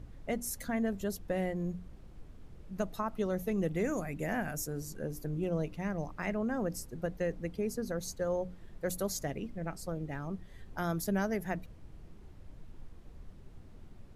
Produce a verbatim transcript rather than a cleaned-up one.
it's kind of just been the popular thing to do, I guess, is, is to mutilate cattle. I don't know. It's but the, the cases are still they're still steady. They're not slowing down. Um, so now they've had